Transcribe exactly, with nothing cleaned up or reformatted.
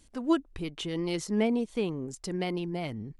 The wood pigeon is many things to many men.